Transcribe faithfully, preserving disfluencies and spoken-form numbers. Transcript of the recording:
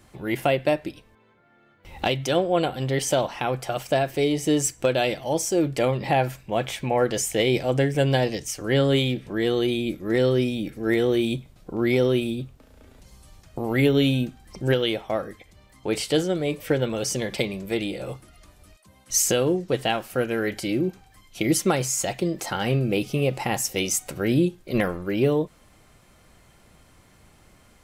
refight Beppy. I don't want to undersell how tough that phase is, but I also don't have much more to say other than that it's really, really, really, really, really, really, really hard, which doesn't make for the most entertaining video. So, without further ado, here's my second time making it past phase three in a real